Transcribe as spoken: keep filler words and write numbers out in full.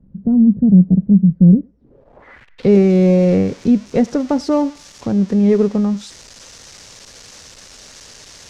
Me gustaba mucho retar profesores. Eh, y esto pasó cuando tenía yo creo que unos